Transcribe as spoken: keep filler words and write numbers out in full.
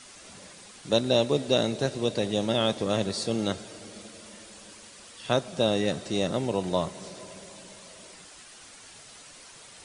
بل لا بد أن تثبت جماعة أهل السنة حتى يأتي أمر الله.